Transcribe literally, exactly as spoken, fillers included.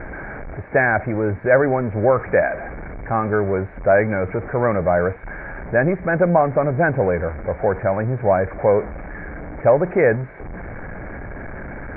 the staff, he was everyone's work dad. Conger was diagnosed with coronavirus. Then he spent a month on a ventilator before telling his wife, quote, "Tell the kids